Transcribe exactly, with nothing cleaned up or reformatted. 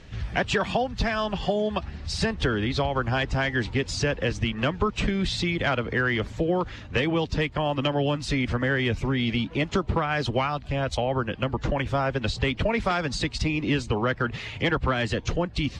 At your hometown home center, these Auburn High Tigers get set as the number two seed out of Area four. They will take on the number one seed from Area three, the Enterprise Wildcats. Auburn at number twenty-five in the state. twenty-five and sixteen is the record. Enterprise at twenty-three